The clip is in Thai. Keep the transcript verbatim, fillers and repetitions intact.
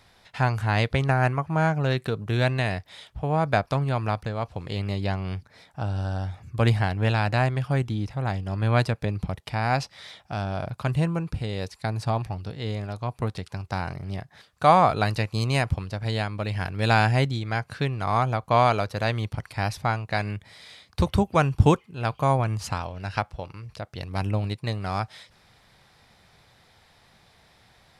ห่างหายไปนานมากๆเลยเกือบเดือนน่ะเพราะว่าแบบต้องยอมรับเลยว่าผมเองเนี่ยยังเอ่อบริหารเวลาได้ไม่ค่อยดีเท่าไหร่เนาะไม่ว่าจะเป็นพอดแคสต์เอ่อคอนเทนต์บนเพจการซ้อมของตัวเองแล้วก็โปรเจกต์ต่างๆอย่างเนี้ยก็หลังจากนี้เนี่ยผมจะพยายามบริหารเวลาให้ดีมากขึ้นเนาะแล้วก็เราจะได้มีพอดแคสต์ฟังกันทุกๆวันพุธแล้วก็วันเสาร์นะครับผมจะเปลี่ยนวันลงนิดนึงเนาะ